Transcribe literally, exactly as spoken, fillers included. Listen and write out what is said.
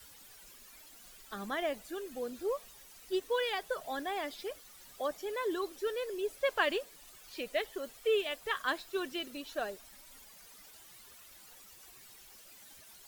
আমার একজন বন্ধু কি করে এত অনায়াসে অচেনা লোকজনের মিশতে পারে সেটা সত্যিই একটা আশ্চর্যের বিষয়।